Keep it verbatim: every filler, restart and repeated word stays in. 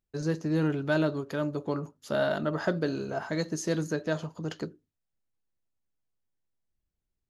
ازاي تدير البلد والكلام ده كله، فانا بحب الحاجات السير الذاتيه عشان خاطر كده.